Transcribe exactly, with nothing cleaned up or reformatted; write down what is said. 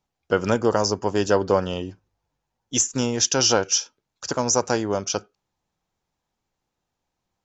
"Pewnego razu powiedział do niej: „Istnieje jeszcze rzecz, którą zataiłem przed